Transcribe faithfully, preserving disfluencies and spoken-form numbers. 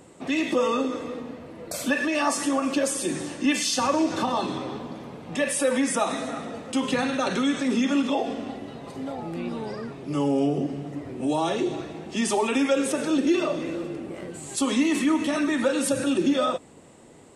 People, let me ask you one question. If Shah Rukh Khan gets a visa to Canada, do you think he will go? No. No. Why? He's already well settled here. Yes. So if you can be well settled here,